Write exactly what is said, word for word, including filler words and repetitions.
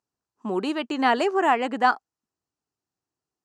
முடி வெட்டினாலே ஒரு அழகுதான்.